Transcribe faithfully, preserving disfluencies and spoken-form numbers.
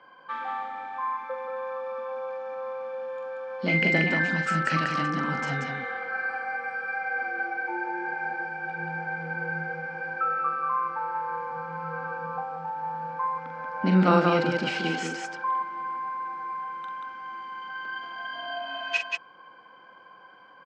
Lenke deine Aufmerksamkeit auf deinen Atem. Nimm wahr, wie er durch dich fließt.